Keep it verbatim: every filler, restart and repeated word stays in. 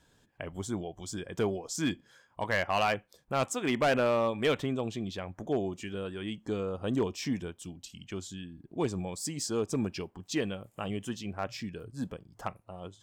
哎，不是我不是，哎，对，我是 OK。好，来，那这个礼拜呢没有听众信箱，不过我觉得有一个很有趣的主题，就是为什么 C 十二 这么久不见呢？那因为最近他去了日本一趟啊，